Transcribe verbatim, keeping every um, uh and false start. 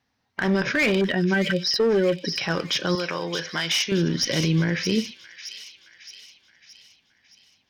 I'm afraid I might have soiled the couch a little with my shoes, Eddie Murphy.